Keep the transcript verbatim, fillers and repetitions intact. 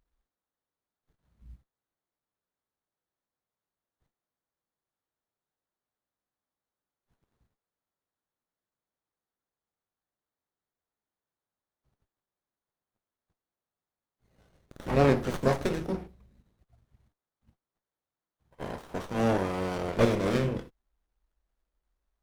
Non, les plus marqués du coup? Ah, franchement, euh, là, il y en a une.